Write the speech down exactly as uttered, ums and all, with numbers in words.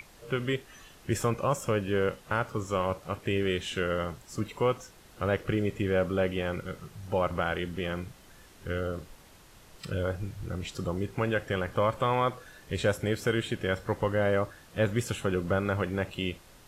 többi. Viszont az, hogy áthozza a, a tévés uh, szutykot, a legprimitívebb, legilyen uh, barbáribb ilyen, uh, uh, nem is tudom mit mondjak, tényleg tartalmat, és ezt népszerűsíti, ezt propagálja, ez biztos vagyok benne, hogy neki